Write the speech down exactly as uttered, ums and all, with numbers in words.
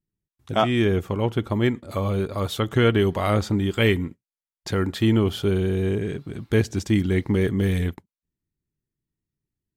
Ja. De øh, får lov til at komme ind, og, og så kører det jo bare sådan i ren Tarantinos øh, bedste stil, ikke? Med, med